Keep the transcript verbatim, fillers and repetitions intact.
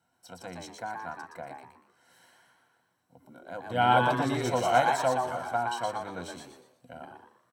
strategische kaart laten kijken. Op, op ja, dat is zoals wij dat zou, graag zouden willen zien. Ja.